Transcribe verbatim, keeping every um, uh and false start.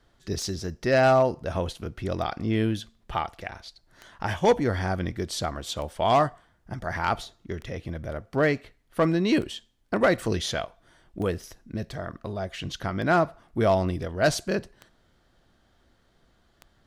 This is Adele, the host of Appeal dot news podcast. I hope you're having a good summer so far, and perhaps you're taking a bit of break from the news, and rightfully so. With midterm elections coming up, we all need a respite.